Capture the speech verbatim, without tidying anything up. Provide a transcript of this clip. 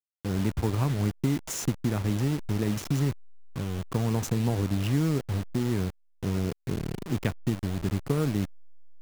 euh, les programmes ont été sécularisés et laïcisés. Euh, quand l'enseignement religieux a été euh, euh, écarté de, de l'école et